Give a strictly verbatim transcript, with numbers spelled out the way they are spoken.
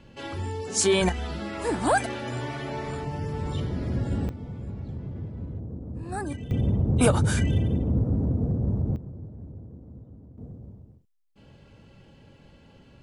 しな。何？いや。